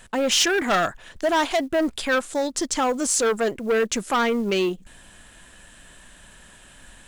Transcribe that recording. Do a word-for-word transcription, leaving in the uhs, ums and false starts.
I assured her that I had been careful to tell the servant where to find me.